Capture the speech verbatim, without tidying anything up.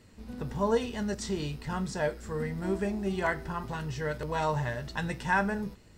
The pulley in the T comes out for removing the yard pump plunger at the wellhead, and the cabin